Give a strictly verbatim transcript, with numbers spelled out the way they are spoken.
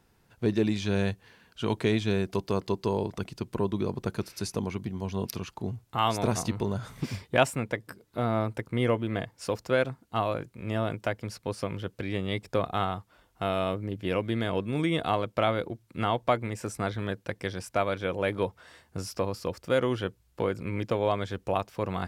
vedeli, že, že OK, že toto a toto, takýto produkt alebo takáto cesta môže byť možno trošku áno, strastiplná. Áno. Jasné, tak, uh, tak my robíme software, ale nielen takým spôsobom, že príde niekto a uh, my vyrobíme od nuly, ale práve naopak my sa snažíme také, že stavať, že Lego z toho softveru, že my to voláme, že platforma